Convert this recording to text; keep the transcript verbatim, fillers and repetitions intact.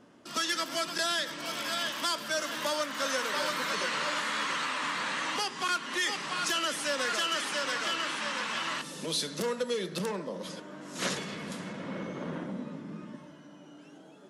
నా పేరు పవన్ కళ్యాణ్. మా పార్టీ జనసేన. జనసేన నువ్వు సిద్ధం అంటే మేము యుద్ధం ఉంటాం.